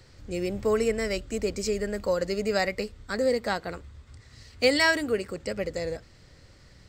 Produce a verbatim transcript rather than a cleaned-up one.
നിവിൻ പോളി എന്ന വ്യക്തി തെറ്റ് ചെയ്തെന്ന് കോടതി വിധി വരട്ടെ, അതുവരെ കാക്കണം. എല്ലാവരും കൂടി കുറ്റപ്പെടുത്തരുത്.